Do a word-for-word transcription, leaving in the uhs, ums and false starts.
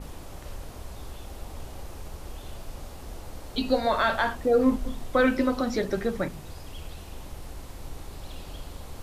¿Y como a, a qué u- fue el último concierto que fue?